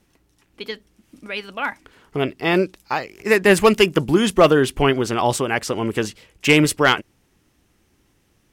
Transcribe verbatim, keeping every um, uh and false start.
they just raise the bar. And I, there's one thing, the Blues Brothers point was an, also an excellent one because James Brown,